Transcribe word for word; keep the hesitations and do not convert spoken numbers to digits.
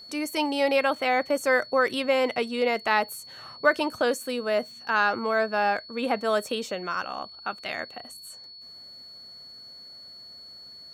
Inducing neonatal therapists or, or even a unit that's working closely with uh, more of a rehabilitation model of therapists.